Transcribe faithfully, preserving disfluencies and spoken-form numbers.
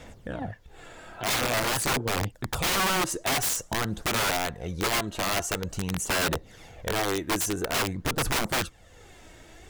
Yeah. Uh, so Carlos S on Twitter at Yamcha seventeen said, and I, this is I put this one first.